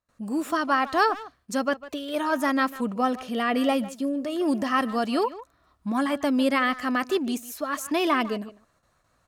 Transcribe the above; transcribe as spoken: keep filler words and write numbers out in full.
गुफाबाट जब तेह्रजना फुटबल खेलाडीलाई जिउँदै उद्धार गरियो मलाई त मेरा आँखामाथि विश्वास नै लागेन।